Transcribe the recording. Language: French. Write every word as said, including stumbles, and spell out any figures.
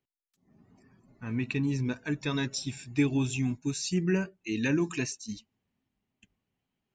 Un mécanisme alternatif d'érosion possible est l'alloclastie.